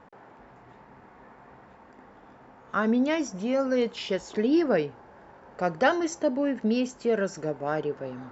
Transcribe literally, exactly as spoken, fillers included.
А меня сделает счастливой, когда мы с тобой вместе разговариваем.